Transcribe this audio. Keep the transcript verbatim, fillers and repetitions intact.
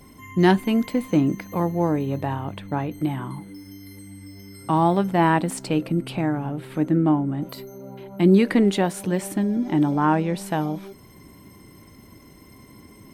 Nothing to think or worry about right now. All of that is taken care of for the moment, and you can just listen and allow yourself